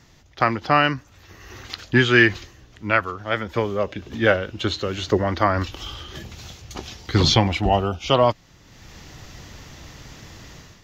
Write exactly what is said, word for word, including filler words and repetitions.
time to time. Usually never. I haven't filled it up yet, just uh, just the one time because of so much water. Shut off.